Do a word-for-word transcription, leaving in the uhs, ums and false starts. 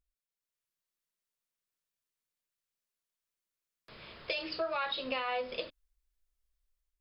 Thanks for watching, guys. If